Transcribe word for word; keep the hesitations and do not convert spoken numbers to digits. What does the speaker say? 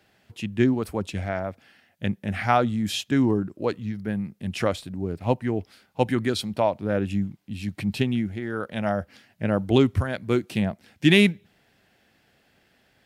What you do with what you have, and, and how you steward what you've been entrusted with. Hope you'll hope you'll give some thought to that as you as you continue here in our in our Blueprint Boot Camp. If you need